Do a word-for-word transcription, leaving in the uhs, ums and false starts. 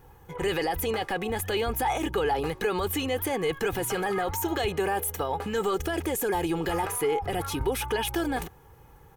Rewelacyjna kabina stojąca Ergoline. Promocyjne ceny, profesjonalna obsługa i doradztwo. Nowo otwarte Solarium Galaxy. Racibórz, Klasztorna.